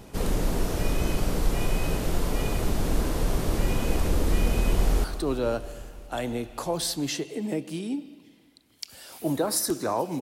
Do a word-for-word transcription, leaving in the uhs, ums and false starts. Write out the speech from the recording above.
Oder eine kosmische Energie. Um das zu glauben,